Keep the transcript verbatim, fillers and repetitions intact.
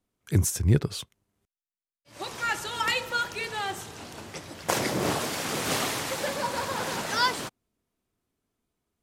inszeniert ist. Guck mal, so einfach geht das!